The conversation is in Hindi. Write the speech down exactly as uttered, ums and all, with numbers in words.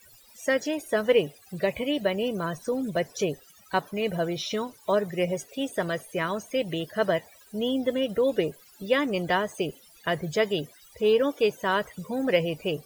सजे संवरे गठरी बने मासूम बच्चे अपने भविष्यों और गृहस्थी समस्याओं से बेखबर नींद में डूबे या निंदा से अधजगे फेरों के साथ घूम रहे थे।